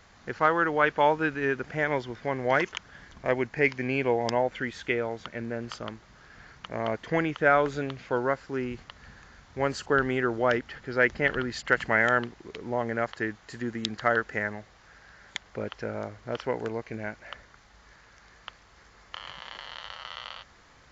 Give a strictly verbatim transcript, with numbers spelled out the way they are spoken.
If I were to wipe all the, the, the panels with one wipe, I would peg the needle on all three scales and then some. Uh, twenty thousand for roughly one square meter wiped, because I can't really stretch my arm long enough to, to do the entire panel. But uh, that's what we're looking at.